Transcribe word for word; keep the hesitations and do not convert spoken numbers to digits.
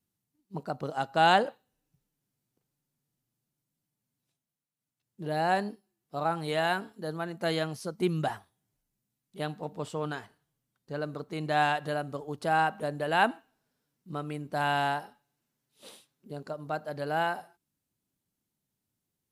maka berakal. Dan orang yang dan wanita yang setimbang, yang proporsional dalam bertindak, dalam berucap, dan dalam meminta. Yang keempat adalah